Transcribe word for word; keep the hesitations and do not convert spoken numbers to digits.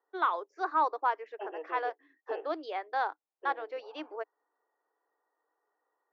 老字号的话，就是可能开了很多年的那种，就一定不会。